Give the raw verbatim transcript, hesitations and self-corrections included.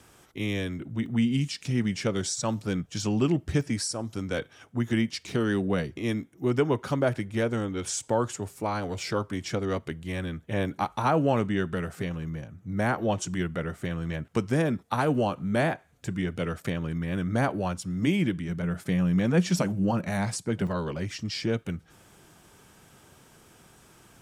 And we, we each gave each other something, just a little pithy something that we could each carry away. And well, then we'll come back together and the sparks will fly and we'll sharpen each other up again. And, and I, I want to be a better family man. Matt wants to be a better family man. But then I want Matt to be a better family man. And Matt wants me to be a better family man. That's just like one aspect of our relationship. And